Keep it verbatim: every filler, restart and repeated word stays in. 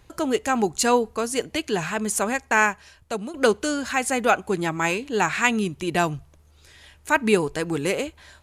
công nghệ cao Mộc Châu có diện tích là hai mươi sáu héc ta, tổng mức đầu tư hai giai đoạn của nhà máy là hai nghìn tỷ đồng. Phát biểu tại buổi lễ,